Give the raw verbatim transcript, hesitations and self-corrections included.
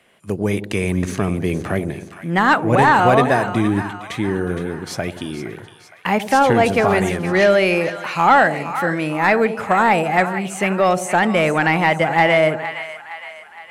the weight gained from being pregnant? Not what well. Did, what did that do to your psyche? I felt like it was really hard for me. I would cry every single Sunday when I had to edit